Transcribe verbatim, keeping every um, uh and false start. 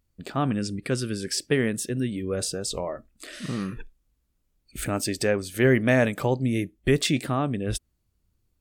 communism because of his experience in the U S S R. Mm. Fiance's dad was very mad and called me a bitchy communist.